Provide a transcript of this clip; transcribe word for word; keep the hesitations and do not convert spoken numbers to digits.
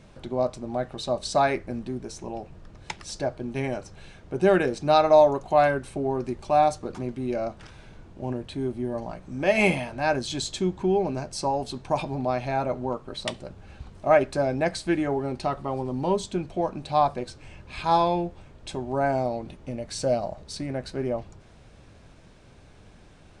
to go out to the Microsoft site and do this little step and dance. But there it is. Not at all required for the class, but maybe uh, one or two of you are like, man, that is just too cool, and that solves a problem I had at work or something. All right, uh, next video we're going to talk about one of the most important topics, how to round in Excel. See you next video.